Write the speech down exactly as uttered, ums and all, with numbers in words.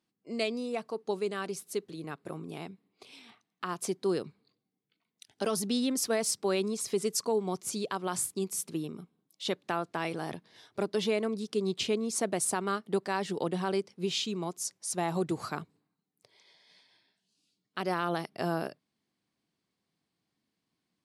není jako povinná disciplína pro mě. A cituju. Rozbíjím svoje spojení s fyzickou mocí a vlastnictvím, šeptal Tyler, protože jenom díky ničení sebe sama dokážu odhalit vyšší moc svého ducha. A dále.